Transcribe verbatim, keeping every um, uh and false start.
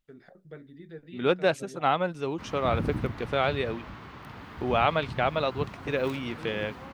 في الحقبه الجديده دي الواد انت ده اساسا ضيعت. عمل ذا ووتشر على فكره بكفاءه عاليه قوي. هو عمل عمل ادوار كتيره قوي في